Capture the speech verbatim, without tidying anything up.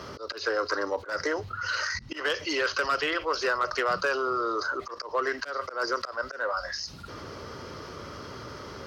tot això ja ho tenim operatiu. I bé, i este matí doncs, ja hem activat el, el protocol intern de l'Ajuntament de Nevades.